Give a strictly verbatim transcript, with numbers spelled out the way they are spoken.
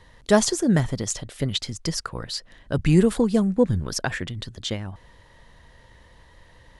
Just as the Methodist had finished his discourse, a beautiful young woman was ushered into the jail.